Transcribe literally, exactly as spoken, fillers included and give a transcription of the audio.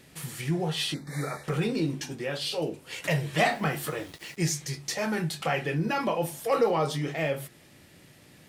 viewership you are bringing to their show. And that, my friend, is determined by the number of followers you have